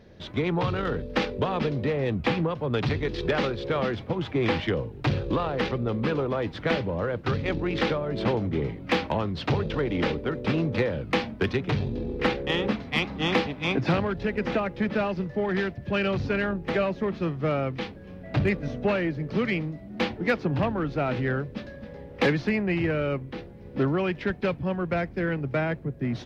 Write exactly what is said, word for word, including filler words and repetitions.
Game on Earth. Bob and Dan team up on the Tickets Dallas Stars postgame show. Live from the Miller Lite Sky Bar after every Stars home game. On Sports Radio thirteen ten. The Ticket. It's Hummer Ticket Stock two thousand four here at the Plano Center. We got all sorts of uh, neat displays, including we got some Hummers out here. Have you seen the uh, the really tricked up Hummer back there in the back with the